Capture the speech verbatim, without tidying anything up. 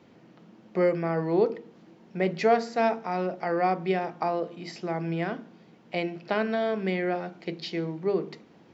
Burmah Road, Madrasah Al Arabiah Al Islamiah and Tanah Merah Kechil Road